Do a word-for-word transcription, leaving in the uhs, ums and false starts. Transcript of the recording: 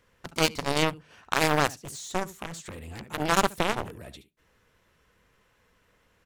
update to the new iOS. It's so frustrating. I'm not a fan of it, Reggie.